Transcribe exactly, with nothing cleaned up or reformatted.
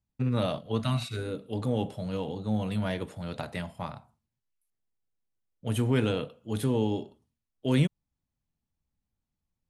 真的，我当时我跟我朋友，我跟我另外一个朋友打电话，我就为了我就